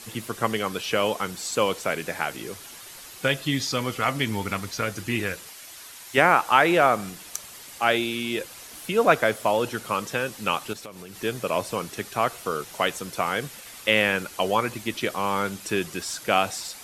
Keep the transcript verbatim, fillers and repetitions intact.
Thank you for coming on the show. I'm so excited to have you. Thank you so much for having me, Morgan. I'm excited to be here. Yeah, I um, I feel like I've followed your content, not just on LinkedIn, but also on TikTok for quite some time. And I wanted to get you on to discuss